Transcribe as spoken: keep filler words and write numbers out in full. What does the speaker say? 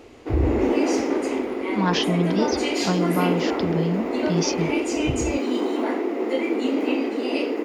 Маша и медведь, баю баюшки баю песня.